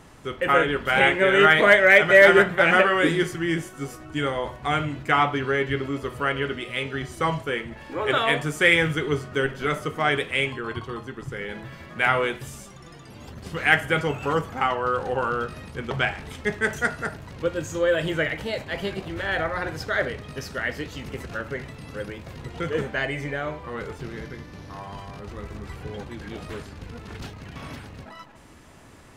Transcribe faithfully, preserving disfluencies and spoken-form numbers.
the part of your back. Right, point right I, there. I, I, I remember when it used to be this, you know, ungodly rage. You had to lose a friend. You had to be angry something. Well, and, no. and to Saiyans, it was their justified anger towards Super Saiyan. Now it's accidental birth power or in the back. But it's the way that he's like, I can't, I can't get you mad. I don't know how to describe it. Describes it. She gets it perfectly. Really? Is it that easy now? Oh wait, let's see if we get anything. Oh, this one is full. He's useless.